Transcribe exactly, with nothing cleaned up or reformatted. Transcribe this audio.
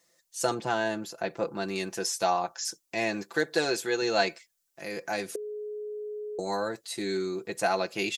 Sometimes I put money into stocks, and crypto is really like I, I've more to its allocation.